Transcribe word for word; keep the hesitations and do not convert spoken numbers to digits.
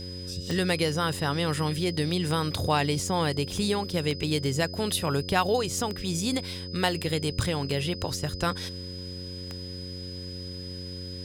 Le magasin a fermé en janvier deux mille vingt-trois, laissant des clients qui avaient payé des acomptes sur le carreau et sans cuisine, malgré des prêts engagés pour certains.